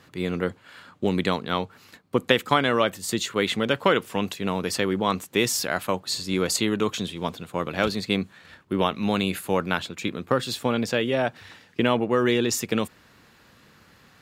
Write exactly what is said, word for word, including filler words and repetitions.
be another one we don't know. But they've kind of arrived at a situation where they're quite upfront. You know, they say we want this. Our focus is the U S C reductions. We want an affordable housing scheme. We want money for the National Treatment Purchase Fund. And they say, yeah, you know, but we're realistic enough.